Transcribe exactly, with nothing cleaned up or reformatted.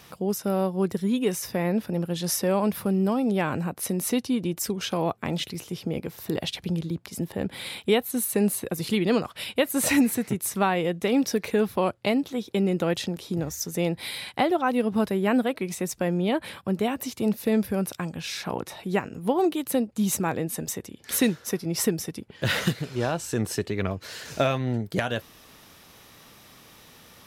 Großer Rodriguez-Fan von dem Regisseur und vor neun Jahren hat Sin City die Zuschauer einschließlich mir geflasht. Ich habe ihn geliebt, diesen Film. Jetzt ist Sin City, also ich liebe ihn immer noch, jetzt ist Sin City zwei, A Dame to Kill For, endlich in den deutschen Kinos zu sehen. Eldoradio-Reporter Jan Reckwig ist jetzt bei mir und der hat sich den Film für uns angeschaut. Jan, worum geht's denn diesmal in Sin City? Sin City, nicht Sim City. Ja, Sin City, genau. Ähm, ja, der